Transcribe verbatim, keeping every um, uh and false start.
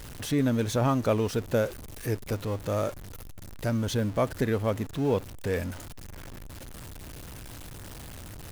siinä mielessä hankaluus, että, että tuota, tämmöisen bakteriofaagituotteen